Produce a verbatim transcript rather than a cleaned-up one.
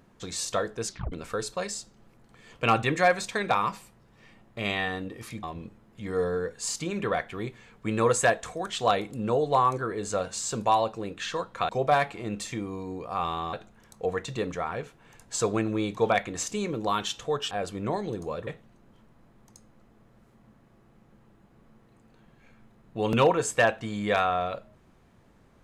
actually start this in the first place. But now dim drive is turned off, and if you um, your Steam directory, we notice that Torchlight no longer is a symbolic link shortcut. Go back into uh, over to dim drive. So when we go back into Steam and launch Torch as we normally would, we'll notice that the uh,